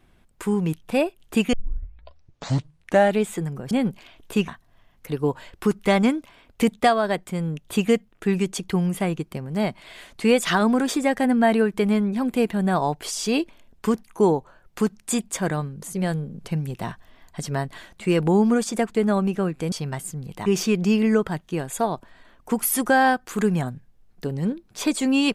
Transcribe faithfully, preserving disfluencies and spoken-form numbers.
부 밑에 디귿 붓다를 쓰는 것은 디귿, 그리고 붓다는 듣다와 같은 디귿 불규칙 동사이기 때문에 뒤에 자음으로 시작하는 말이 올 때는 형태의 변화 없이 붓고 붓지처럼 쓰면 됩니다. 하지만 뒤에 모음으로 시작되는 어미가 올 때는 맞습니다. 그것이 리을로 바뀌어서 국수가 부르면 또는 체중이